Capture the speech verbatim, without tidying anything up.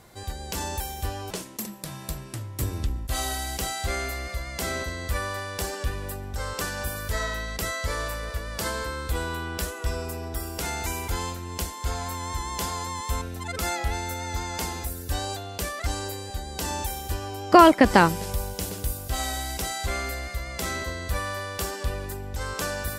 Kolkata.